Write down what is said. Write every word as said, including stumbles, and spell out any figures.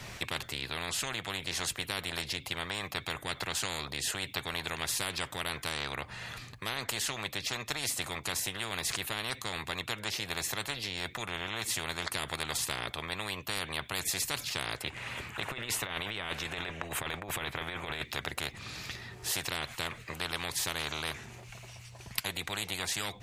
di partito. Non solo i politici ospitati illegittimamente per quattro soldi, suite con idromassaggio a quaranta euro, ma anche i summiti centristi con Castiglione, Schifani e compagni per decidere strategie e pure l'elezione del capo dello Stato, menù interni a prezzi starciati e quegli strani viaggi delle bufale, bufale tra virgolette perché si tratta delle mozzarelle, e di politica si occupa